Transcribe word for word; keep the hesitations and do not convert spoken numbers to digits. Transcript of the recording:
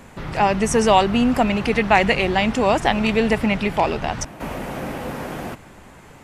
Uh, this has all been communicated by the airline to us, and we will definitely follow that.